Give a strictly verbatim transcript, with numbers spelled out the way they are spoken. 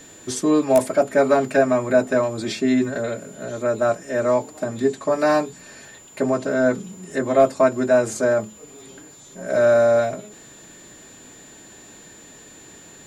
اصول موافقت کردند که ماموریت آموزشی را در عراق تمدید کنند که عبارت خواهد بود از